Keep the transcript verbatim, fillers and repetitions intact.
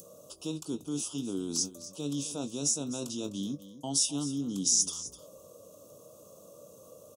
Quelque peu frileuse, Khalifa Gassama Diaby, ancien ministre.